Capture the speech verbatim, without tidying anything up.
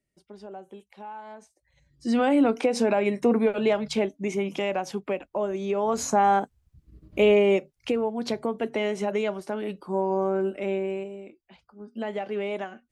las personas del cast. Entonces, yo me imagino que eso era bien turbio. Lea Michelle dice que era súper odiosa, eh, que hubo mucha competencia, digamos, también con eh, ay, ¿cómo es? Laya Rivera.